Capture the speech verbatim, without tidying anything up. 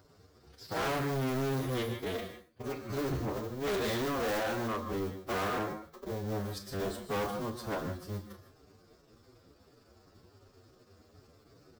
Sammenlignet vil endnu være, når vi bare når vi stiller spørgsmålstegn til